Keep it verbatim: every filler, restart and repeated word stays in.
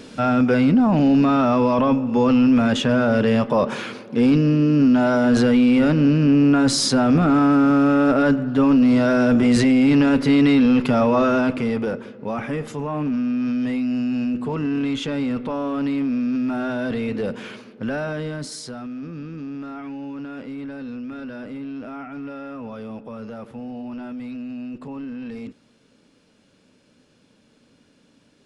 بينهما ورب المشارق إنا زينا السماء الدنيا بزينة الكواكب وحفظا من كل شيطان مارد لا يسمعون إلى الملأ الأعلى ويقذفون من كل